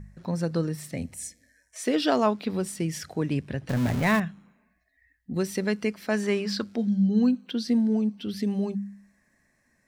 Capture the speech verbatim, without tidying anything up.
com os adolescentes. Seja lá o que você escolher para trabalhar, você vai ter que fazer isso por muitos e muitos e muitos